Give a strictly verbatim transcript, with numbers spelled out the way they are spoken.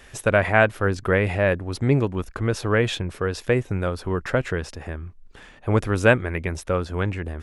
that I had for his grey head was mingled with commiseration for his faith in those who were treacherous to him, and with resentment against those who injured him.